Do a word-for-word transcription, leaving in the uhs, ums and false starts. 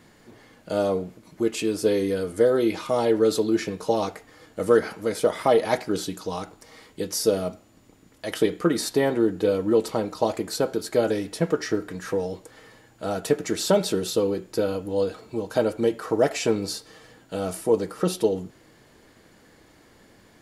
uh, which is a, a very high resolution clock, a very, very high accuracy clock. It's uh, actually a pretty standard uh, real-time clock, except it's got a temperature control, uh, temperature sensor, so it uh, will, will kind of make corrections uh, for the crystal.